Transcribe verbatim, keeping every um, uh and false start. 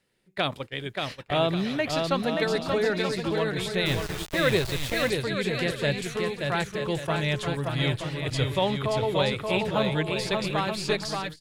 Complicated, complicated. Um, makes it something um, very clear and easy to understand. Here it is, a chance for you to get that true practical financial review. It's a phone call away, eight hundred, six five six